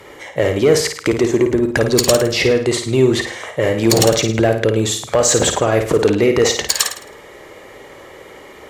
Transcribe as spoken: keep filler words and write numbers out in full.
And yes, give this video a big thumbs up button, share this news. And you are watching Black Dot News. Must subscribe for the latest